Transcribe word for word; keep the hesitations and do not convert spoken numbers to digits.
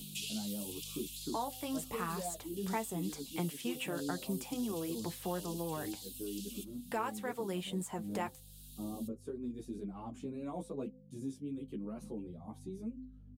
All things past, present, and future are continually before the Lord. God's revelations have depth. Uh, but certainly this is an option. And also, like, does this mean they can wrestle in the off season?